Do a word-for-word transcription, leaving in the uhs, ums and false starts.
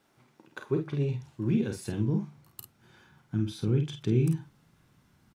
quickly reassemble. I'm sorry, today